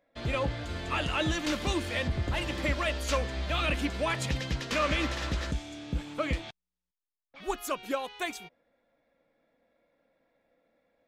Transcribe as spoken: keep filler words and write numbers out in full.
You know, I, I live in the booth and I need to pay rent, so y'all gotta keep watching. You know what I mean? Okay. What's up, y'all? Thanks for...